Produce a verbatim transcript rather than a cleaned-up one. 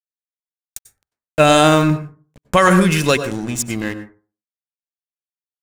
Um, Barbara, who would you like to least be married?